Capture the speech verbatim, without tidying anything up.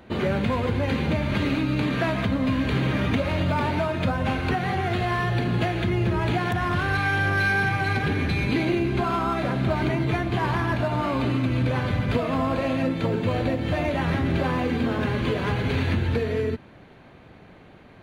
Mi amor necesitas tú y el valor para pelear en ti no hallarás. Mi corazón encantado vibra por el polvo de esperanza y magia.